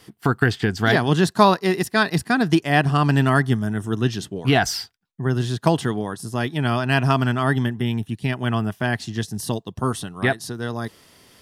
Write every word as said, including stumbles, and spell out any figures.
for Christians, right? Yeah, we'll just call it, it's kind of, it's kind of the ad hominem argument of religious war. Yes. Religious culture wars. It's like, you know, an ad hominem argument being if you can't win on the facts, you just insult the person, right? Yep. So they're like,